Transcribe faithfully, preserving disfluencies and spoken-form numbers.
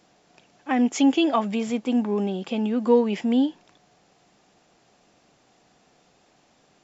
I'm thinking of visiting Brunei can you go with me